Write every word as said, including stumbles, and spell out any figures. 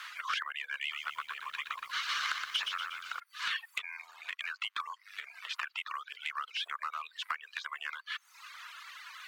José María de Arriba, conde de Montecristo, se solidariza. En, en el título, en este el título del libro del señor Nadal, España antes de mañana,